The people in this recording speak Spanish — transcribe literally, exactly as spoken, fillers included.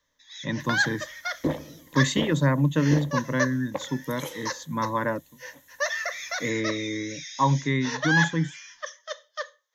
Entonces, pues sí, o sea, muchas veces comprar en el súper es más barato. Eh, aunque yo no soy